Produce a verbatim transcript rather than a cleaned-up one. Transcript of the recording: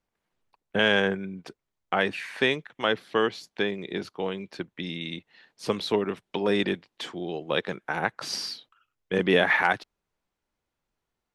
And I think my first thing is going to be some sort of bladed tool, like an axe, maybe a hatchet.